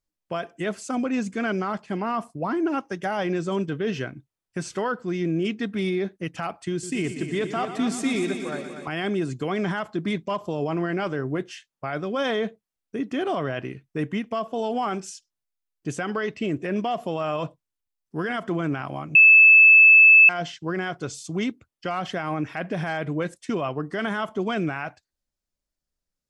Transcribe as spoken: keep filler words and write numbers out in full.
But if somebody is going to knock him off, why not the guy in his own division? Historically, you need to be a top two seed. To be a top two seed, right. Miami is going to have to beat Buffalo one way or another, which, by the way, they did already. They beat Buffalo once, December eighteenth in Buffalo. We're going to have to win that one. We're going to have to sweep Josh Allen head-to-head with Tua. We're going to have to win that.